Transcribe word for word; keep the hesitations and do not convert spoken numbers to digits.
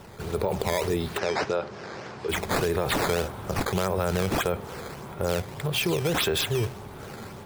The bottom part of the cake there, as you can see, that's, uh, that's come out there now, so uh, not sure what this is.